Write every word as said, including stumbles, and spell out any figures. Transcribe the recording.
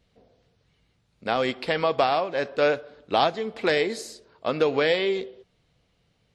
Now it came about at the lodging place on the way